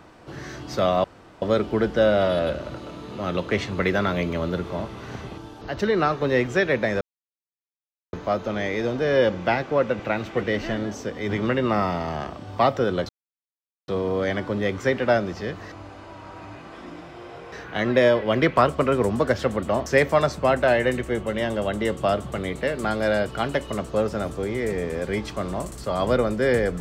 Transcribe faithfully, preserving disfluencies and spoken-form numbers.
So அவர் கொடுத்த location படி தான் நாங்கள் இங்கே வந்திருக்கோம். ஆக்சுவலி நான் கொஞ்சம் எக்ஸைட் ஆகிட்டேன் இதை பார்த்தோன்னே. இது வந்து பேக் வாட்டர் டிரான்ஸ்போர்ட்டேஷன்ஸ் இதுக்கு முன்னாடி நான் பார்த்ததில்லை. ஸோ எனக்கு கொஞ்சம் எக்ஸைட்டடாக இருந்துச்சு. அண்டு வண்டியை பார்க் பண்ணுறதுக்கு ரொம்ப கஷ்டப்பட்டோம். சேஃபான ஸ்பாட்டை ஐடென்டிஃபை பண்ணி அங்கே வண்டியை பார்க் பண்ணிவிட்டு நாங்கள் காண்டாக்ட் பண்ண பர்சனை போய் ரீச் பண்ணோம். ஸோ அவர் வந்து